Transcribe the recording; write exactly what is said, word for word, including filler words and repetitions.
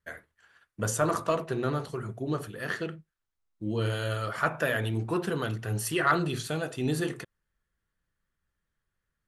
يعني. بس انا اخترت ان انا ادخل حكومه في الاخر. وحتى يعني من كتر ما التنسيق عندي في سنتي نزل،